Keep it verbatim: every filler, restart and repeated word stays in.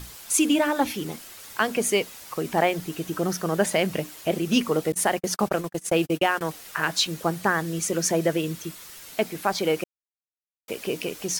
Si dirà alla fine, anche se, coi parenti che ti conoscono da sempre, è ridicolo pensare che scoprano che sei vegano a cinquanta anni se lo sei da venti. È più facile che, che, che, che